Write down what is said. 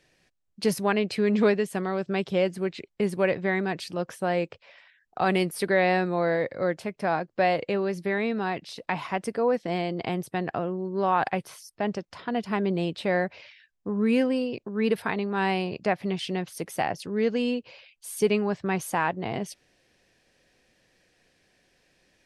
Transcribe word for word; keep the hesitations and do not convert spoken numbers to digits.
just wanted to enjoy the summer with my kids, which is what it very much looks like on Instagram or, or TikTok. But it was very much, I had to go within and spend a lot. I spent a ton of time in nature, really redefining my definition of success, really sitting with my sadness,